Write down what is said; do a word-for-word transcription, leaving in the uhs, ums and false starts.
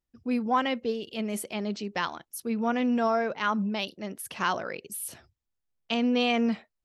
we want to be in this energy balance. We want to know our maintenance calories. And then